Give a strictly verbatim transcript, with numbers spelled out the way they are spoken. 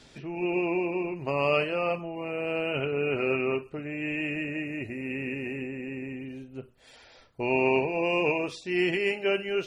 To my am well pleased. Oh, sing a new